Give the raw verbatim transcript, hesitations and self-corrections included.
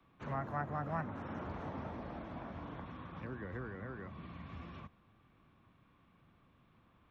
Come on, come on, come on, come on. Here we go, here we go, here we go.